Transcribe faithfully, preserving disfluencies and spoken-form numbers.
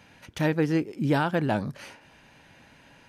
teilweise jahrelang.